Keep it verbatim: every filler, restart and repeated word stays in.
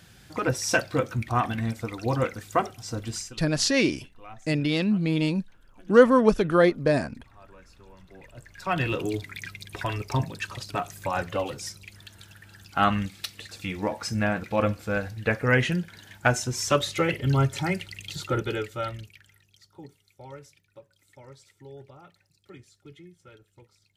I've got a separate compartment here for the water at the front, so just... Tennessee, Indian meaning river with a great bend. A tiny little pond pump which cost about five dollars. Um, just a few rocks in there at the bottom for decoration. As a substrate in my tank, just got a bit of, um, it's called forest, but forest floor bark. It's pretty squidgy, so the frogs